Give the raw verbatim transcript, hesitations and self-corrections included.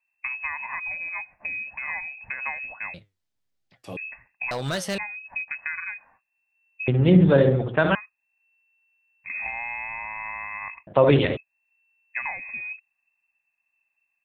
أو مثلا بالنسبة للمجتمع طبيعي